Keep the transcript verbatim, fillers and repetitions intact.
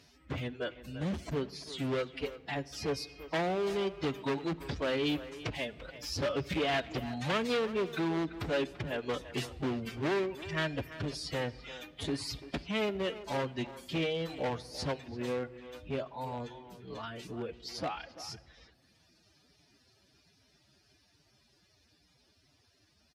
payment methods, you will get access only the Google Play payment. So if you have the money on your Google Play payment, it will work one hundred percent to spend it on the game or somewhere here on online websites.